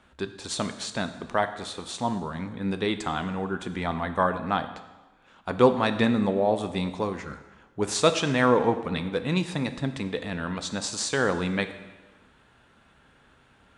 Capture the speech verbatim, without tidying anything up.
to, to some extent, the practice of slumbering in the daytime in order to be on my guard at night. I built my den in the walls of the enclosure, with such a narrow opening that anything attempting to enter must necessarily make